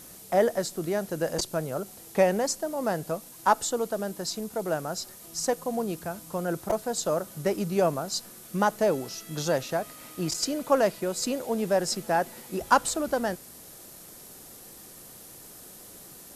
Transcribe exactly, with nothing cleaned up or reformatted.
el estudiante de español que en este momento, absolutamente sin problemas, se comunica con el profesor de idiomas, Mateusz Grzesiak, y sin colegio, sin universidad, y absolutamente